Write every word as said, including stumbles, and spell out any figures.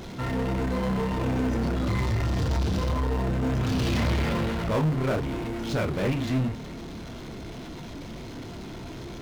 Com Ràdio, serveis in...